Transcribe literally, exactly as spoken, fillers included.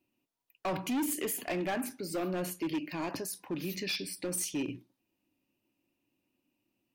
Auch dies ist ein ganz besonders delikates politisches Dossier.